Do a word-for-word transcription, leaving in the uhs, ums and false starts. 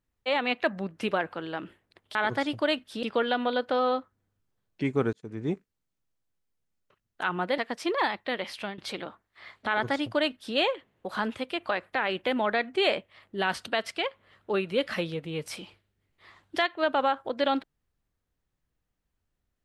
এই আমি একটা বুদ্ধি বার করলাম। তাড়াতাড়ি আচ্ছা, করে গিয়ে কি করলাম বলো তো? কি করেছো দিদি? আমাদের কাছে না একটা রেস্টুরেন্ট ছিল। তাড়াতাড়ি আচ্ছা। করে গিয়ে ওখান থেকে কয়েকটা আইটেম অর্ডার দিয়ে লাস্ট ব্যাচকে ওই দিয়ে খাইয়ে দিয়েছি। যাক বা বাবা, ওদের